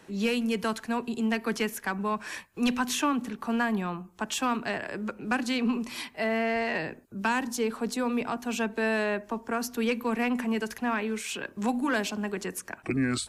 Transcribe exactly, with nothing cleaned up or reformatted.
jej nie dotknął i innego dziecka, bo nie patrzyłam tylko na nią. Patrzyłam e, bardziej, e, bardziej chodziło mi o to, żeby po prostu jego ręka nie dotknęła już w ogóle żadnego dziecka. To nie jest